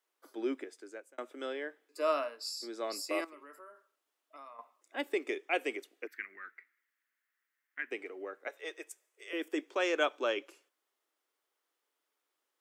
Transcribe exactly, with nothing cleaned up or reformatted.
Lucas. Does that sound familiar? It does. He was on Sea on the River? Oh. I think it. I think it's it's gonna work. I think it'll work. It, it's if they play it up like